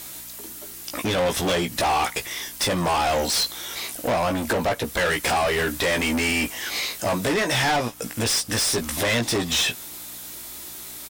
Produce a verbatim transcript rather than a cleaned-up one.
you know, of late, Doc, Tim Miles, well, I mean, going back to Barry Collier, Danny Nee, um, they didn't have this this advantage